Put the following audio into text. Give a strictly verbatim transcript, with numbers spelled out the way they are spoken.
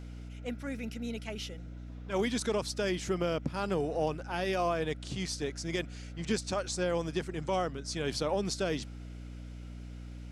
improving communication. Now, we just got off stage from a panel on A I and acoustics, and again, you've just touched there on the different environments, you know, so on the stage,